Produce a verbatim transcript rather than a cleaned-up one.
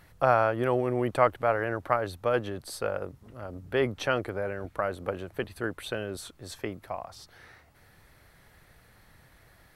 Uh, you know, when we talked about our enterprise budgets, uh, a big chunk of that enterprise budget, fifty-three percent is, is feed costs.